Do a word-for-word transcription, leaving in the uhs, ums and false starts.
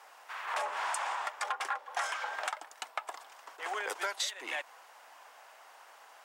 At that speed,